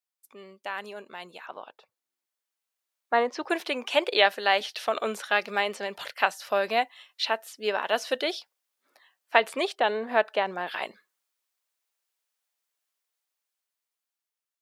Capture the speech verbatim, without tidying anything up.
Dani und mein Ja-Wort. Meine zukünftigen kennt ihr ja vielleicht von unserer gemeinsamen Podcast-Folge. Schatz, wie war das für dich? Falls nicht, dann hört gern mal rein.